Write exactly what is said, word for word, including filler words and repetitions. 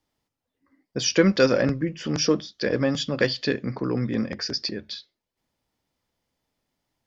Es stimmt, dass ein Bizumschutz der Menschenrechte in Kolumbien existiert.